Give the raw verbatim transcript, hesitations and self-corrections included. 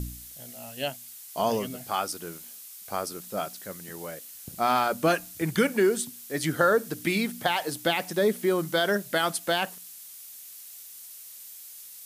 And uh, yeah, all of the there. positive, positive thoughts coming your way. Uh, but in good news, as you heard, the Beeve Pat is back today, feeling better, bounced back.